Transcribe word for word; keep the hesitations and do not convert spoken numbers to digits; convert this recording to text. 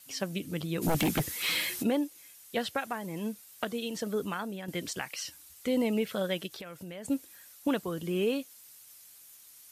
så vild med lige at uddybe. Men jeg spørger bare en anden, og det er en, som ved meget mere om den slags. Det er nemlig Frederikke Kjerulf Madsen. Hun er både læge,